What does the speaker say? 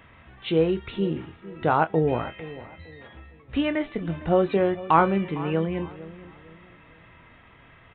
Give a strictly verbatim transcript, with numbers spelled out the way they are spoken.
j p dot org. Pianist and composer Armand Danelian